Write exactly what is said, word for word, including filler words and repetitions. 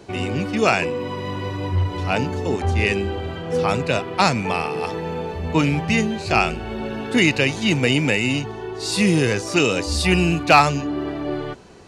名苑，盘扣间藏着暗马，滚边上缀着一枚枚血色勋章。